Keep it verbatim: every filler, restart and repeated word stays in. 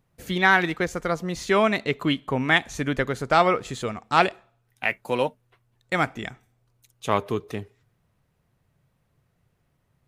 finale di questa trasmissione e qui con me, seduti a questo tavolo, ci sono Ale. Eccolo. E Mattia. Ciao a tutti.